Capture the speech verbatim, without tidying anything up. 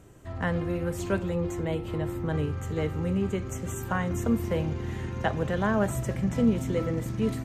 and we were struggling to make enough money to live, and we needed to find something that would allow us to continue to live in this beautiful